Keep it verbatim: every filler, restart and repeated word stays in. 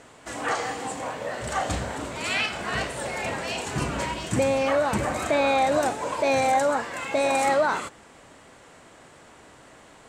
Bella, Bella, Bella, Bella.